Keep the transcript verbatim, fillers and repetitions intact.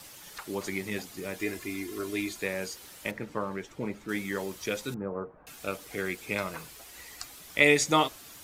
Once again, his identity released as and confirmed as twenty-three-year-old Justin Miller of Perry County. And it's not